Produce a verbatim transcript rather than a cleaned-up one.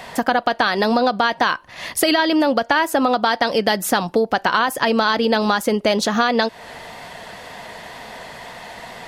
sa karapatan ng mga bata. Sa ilalim ng batas, sa mga batang edad sampu pataas ay maaari nang masentensyahan ng